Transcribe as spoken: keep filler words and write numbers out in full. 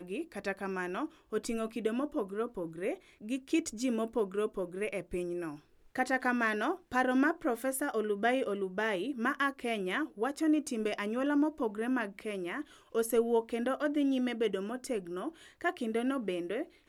gi kata kamano oting'o kido mopogore opogore gi kit ji mopogore opogore e pinyno. Kata kamano, paro ma Profesa Olubai Olubai ma a Kenya wacho ni timbe anyuola mopogore mag Kenya osewuok kendo odhi nyime bedo motegno ka kindeno bende